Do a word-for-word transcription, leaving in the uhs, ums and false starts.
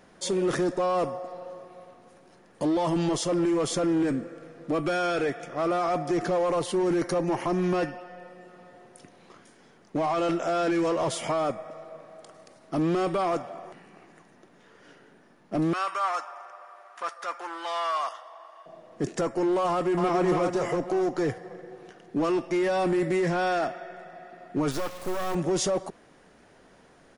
الخطاب. اللهم صل وسلم وبارك على عبدك ورسولك محمد وعلى الآل والأصحاب. أما بعد أما بعد فاتقوا الله اتقوا الله بمعرفة حقوقه والقيام بها، وزكوا أنفسكم